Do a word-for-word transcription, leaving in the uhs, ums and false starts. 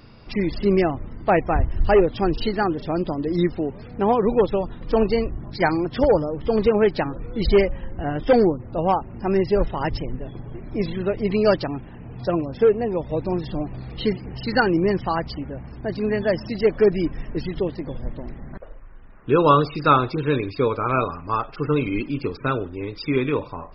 去寺庙拜拜，还有穿西藏的传统的衣服。然后如果说中间讲错了，中间会讲一些呃中文的话，他们是要罚钱的。意思就是说一定要讲中文，所以那个活动是从西西藏里面发起的。那今天在世界各地也去做这个活动。流亡西藏精神领袖达赖喇嘛出生于一九三五年七月六号。